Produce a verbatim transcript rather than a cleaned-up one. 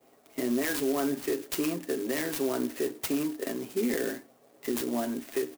and there's one fifteenth, and there's one fifteenth, and here is one fifteenth.